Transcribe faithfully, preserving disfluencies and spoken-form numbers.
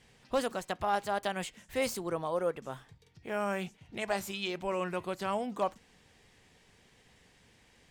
Hozok azt a pálcátanos, főszúrom a orodba. Jaj, ne beszéljél bolondokat, ha unkap...